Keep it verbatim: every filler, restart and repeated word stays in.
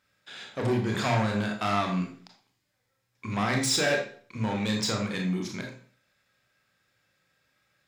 We've been calling um, mindset, momentum, and movement.